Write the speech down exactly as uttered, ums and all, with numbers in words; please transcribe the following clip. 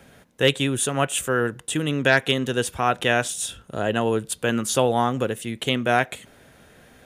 Thank you so much for tuning back into this podcast. Uh, I know it's been so long, but if you came back,